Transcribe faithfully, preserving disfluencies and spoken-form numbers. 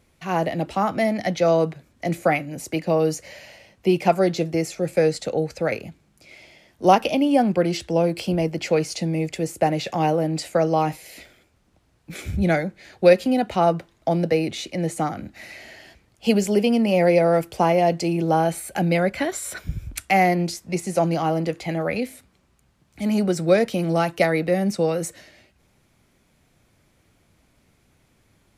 had an apartment, a job, and friends, because the coverage of this refers to all three. Like any young British bloke, he made the choice to move to a Spanish island for a life, you know, working in a pub on the beach in the sun. He was living in the area of Playa de las Americas, and this is on the island of Tenerife. And he was working like Gary Burns was,